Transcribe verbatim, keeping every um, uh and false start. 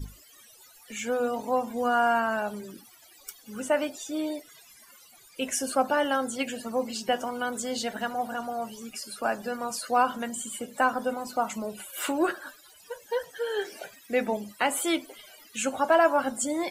je revois vous savez qui, et que ce soit pas lundi, que je sois pas obligée d'attendre lundi, j'ai vraiment vraiment envie que ce soit demain soir, même si c'est tard demain soir, je m'en fous. Mais bon, ah si, je crois pas l'avoir dit,